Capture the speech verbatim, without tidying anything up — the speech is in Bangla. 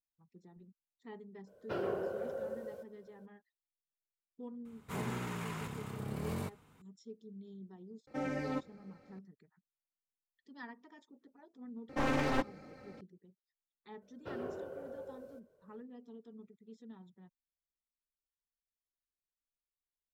আমাকে, যে আমি সারাদিন ব্যস্তই থাকছি। এই কারণে দেখা যায় যে আমার কোন আছে কি নেই বা ইউজ করবো এই জিনিসটা আমার মাথায় থাকে না। তুমি আরেকটা কাজ করতে পারো, তোমার নোটিফিকেশন রেখে দিবে। অ্যাপ যদি আনইনস্টল করে দাও তাহলে তো ভালোই হয়, তাহলে তো নোটিফিকেশন আসবে না।